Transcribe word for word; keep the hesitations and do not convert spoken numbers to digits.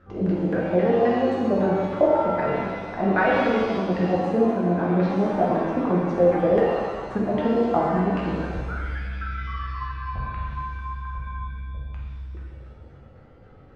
In dieser Kältetechnik wird dann die Fruchtbarkeit, eine weitere Interpretation von dem Engagement für eine Zukunftswelt, sind natürlich auch meine Kinder.